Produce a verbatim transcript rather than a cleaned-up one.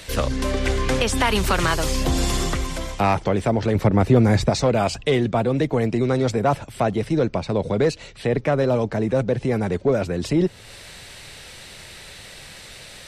Estar informado. Actualizamos la información a estas horas. El varón de cuarenta y un años de edad, fallecido el pasado jueves cerca de la localidad berciana de Cuevas del Sil,